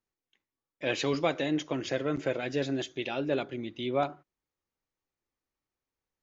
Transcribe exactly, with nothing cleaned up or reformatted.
Els seus batents conserven ferratges en espiral de la primitiva.